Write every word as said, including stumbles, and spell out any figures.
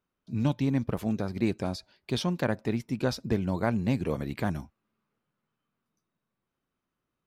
No tienen profundas grietas que son características del nogal negro americano.